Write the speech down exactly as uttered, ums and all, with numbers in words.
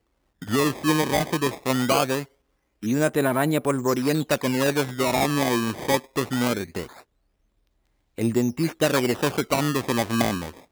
Y él tiene brazos desfondados y una telaraña polvorienta con dedos de araña e insectos muertos. El dentista regresó secándose las manos.